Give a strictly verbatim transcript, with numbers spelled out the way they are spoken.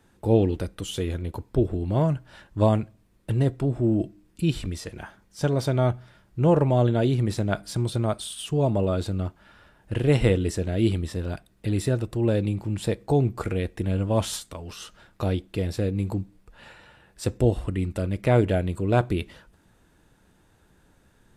koulutettu siihen niin kuin puhumaan, vaan ne puhuu ihmisenä, sellaisena normaalina ihmisenä, semmoisena suomalaisena rehellisenä ihmisenä, eli sieltä tulee niin kuin se konkreettinen vastaus kaikkeen, se, niin kuin, se pohdinta, ne käydään niin kuin läpi.